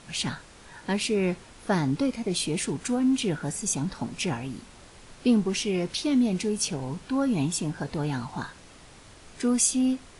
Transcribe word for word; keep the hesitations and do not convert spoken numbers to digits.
不上，而是反对他的学术专制和思想统治而已，并不是片面追求多元性和多样化。朱熹